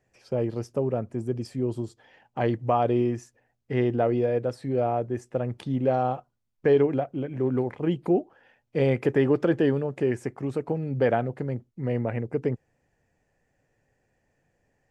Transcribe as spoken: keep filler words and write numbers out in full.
O sea, hay restaurantes deliciosos, hay bares, eh, la vida de la ciudad es tranquila, pero la- la- lo, lo rico, eh, que te digo treinta y uno que se cruza con verano, que me, me imagino que te